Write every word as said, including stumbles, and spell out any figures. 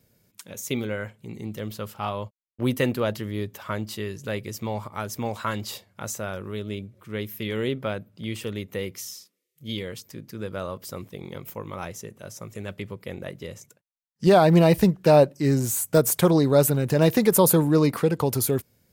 uh, similar in, in terms of how we tend to attribute hunches, like a small a small hunch, as a really great theory, but usually it takes years to, to develop something and formalize it as something that people can digest. Yeah, I mean, I think that is that's totally resonant. And I think it's also really critical to sort of